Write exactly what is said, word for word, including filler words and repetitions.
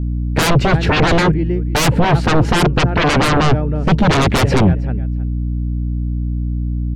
कान्छी छोरीले आफ्नो संसार पत्ता लगाउन सिकिरहेका छन्।